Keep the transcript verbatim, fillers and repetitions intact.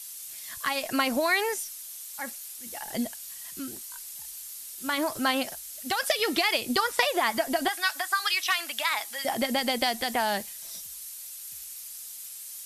I my horns are uh, my my. Don't say you get it. Don't say that. That's not. That's not what you're trying to get. The the the the the. the